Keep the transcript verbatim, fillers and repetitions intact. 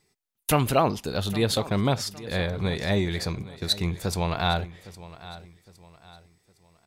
framförallt, alltså det jag saknar mest eh, är ju liksom just kring festivalen är